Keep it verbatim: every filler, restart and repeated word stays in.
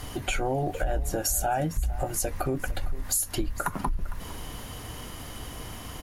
It rolls at the size of the cooked steak.